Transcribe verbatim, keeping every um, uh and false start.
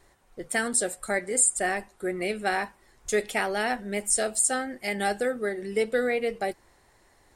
The towns of Karditsa, Gruneva, Trikala, Metsovson and others were liberated by Germany.